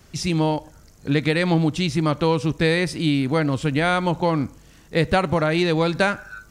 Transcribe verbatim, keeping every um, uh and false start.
Le queremos muchísimo a todos ustedes y bueno, soñábamos con estar por ahí de vuelta.